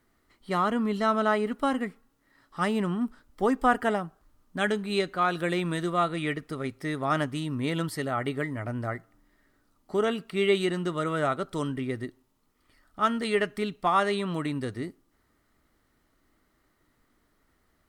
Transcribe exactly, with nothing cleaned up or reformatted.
யாரும் இல்லாமலாயிருப்பார்கள். ஆயினும் போய் பார்க்கலாம். நடுங்கிய கால்களை மெதுவாக எடுத்து வைத்து வானதி மேலும் சில அடிகள் நடந்தாள். குரல் கீழே இருந்து வருவதாக தோன்றியது. அந்த இடத்தில் பாதையும் முடிந்தது.